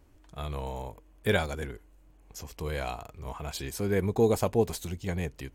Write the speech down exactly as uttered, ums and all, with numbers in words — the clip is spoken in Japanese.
あのエラーが出るソフトウェアの話、それで向こうがサポートする気がねえって言っ